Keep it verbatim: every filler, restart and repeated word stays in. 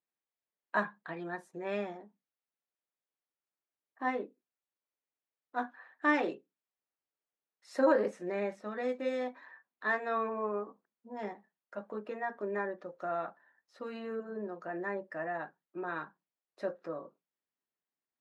あ、ありますね。はい。あ、はい。そうですね。それで、あの、ね、学校行けなくなるとか、そういうのがないから、まあ、ちょっと